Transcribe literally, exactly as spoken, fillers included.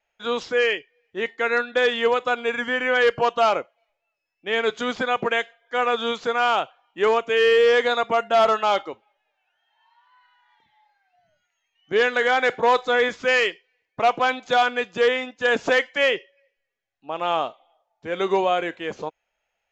చూస్తే ఇక్కడుండే యువత నిర్వీర్యం అయిపోతారు. నేను చూసినప్పుడు ఎక్కడ చూసినా యువతే కనపడ్డారు నాకు. వీళ్ళు గాని ప్రోత్సహిస్తే ప్రపంచాన్ని జయించే శక్తి మన తెలుగు వారికి